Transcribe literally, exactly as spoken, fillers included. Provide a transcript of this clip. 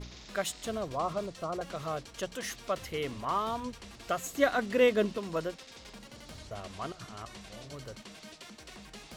कश्चन वाहनचालकः चतुष्पथे मां तस्य अग्रे गन्तुं वदति। सा मनः मोदति।